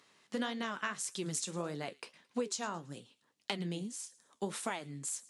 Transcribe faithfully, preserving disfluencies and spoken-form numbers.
Then I now ask you, Mister Roylake, which are we? Enemies or friends?